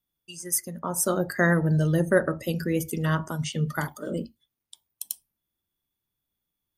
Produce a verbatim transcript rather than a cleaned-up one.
Diseases can also occur when the liver or pancreas do not function properly.